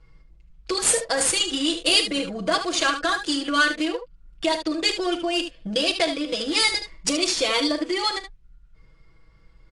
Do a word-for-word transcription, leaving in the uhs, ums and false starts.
तुस असेंगी एह् बेहूदा पोशाकां की लोआरदे हो? क्या तुंदे कोल कोई नेह् टल्ले नेईं हैन जेह्ड़े शैल लगदे होन?